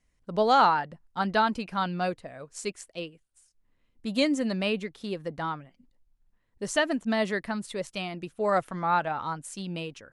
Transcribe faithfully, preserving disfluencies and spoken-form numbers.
The Ballade, Andante con moto, sixth eighths, begins in the major key of the dominant. The seventh measure comes to a stand before a fermata on C major.